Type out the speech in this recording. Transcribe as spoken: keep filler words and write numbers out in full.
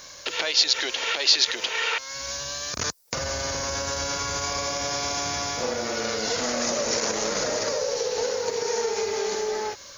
The pace is good, pace is good.